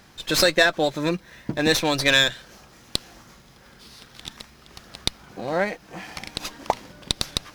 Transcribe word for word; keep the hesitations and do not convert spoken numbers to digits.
So just like that, both of them. And this one's gonna... Alright.